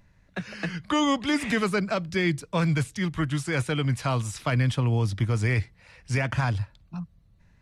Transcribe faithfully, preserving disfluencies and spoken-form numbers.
Gugu, please give us an update on the steel producer ArcelorMittal's financial woes, because hey, ziyakhala.